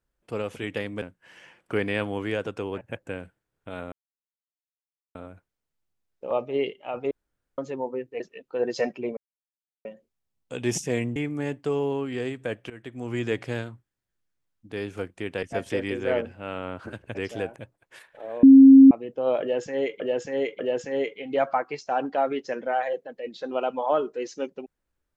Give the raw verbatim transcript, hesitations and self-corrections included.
थोड़ा free time में कोई नया मूवी आता तो वो देखता है। हाँ। हाँ। तो अभी अभी कौन सी मूवीज देख रिसेंटली में? रिसेंटली में तो यही पैट्रियोटिक मूवी देखे हैं, देशभक्ति टाइप सब सीरीज पैट्रियोटिज्म। वगैरह, हाँ देख अच्छा। लेते हैं। और अभी तो जैसे जैसे जैसे इंडिया पाकिस्तान का भी चल रहा है, इतना टेंशन वाला माहौल, तो इसमें तुम